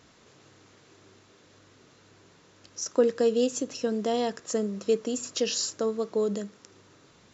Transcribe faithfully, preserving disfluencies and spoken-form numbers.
сколько весит hyundai акцент две тысячи шестого года